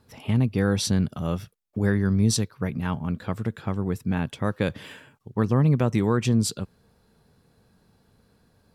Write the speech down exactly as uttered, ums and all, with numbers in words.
Hannah Garrison of Wear Your Music right now on Cover to Cover with Matt Tarka. We're learning about the origins of